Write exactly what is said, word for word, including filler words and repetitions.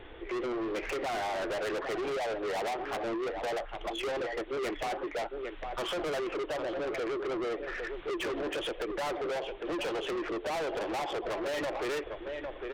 tiene un esquema de relojería donde avanza muy bien todas las actuaciones, es muy empática. Nosotros la disfrutamos mucho, yo creo que he hecho muchos espectáculos, muchos los he disfrutado, otros más, otros menos, pero